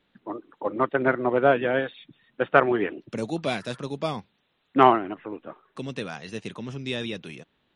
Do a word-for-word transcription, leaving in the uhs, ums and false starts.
con, con no tener novedad ya es estar muy bien. ¿Preocupa? ¿Estás preocupado? No, en absoluto. ¿Cómo te va? Es decir, ¿cómo es un día a día tuyo?